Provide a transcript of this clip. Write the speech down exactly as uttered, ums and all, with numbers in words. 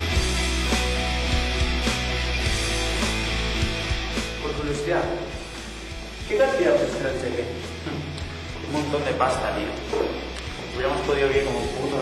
Por curiosidad, ¿qué cantidad puede ser el cheque? Un montón de pasta, tío. Hubiéramos podido vivir como un puto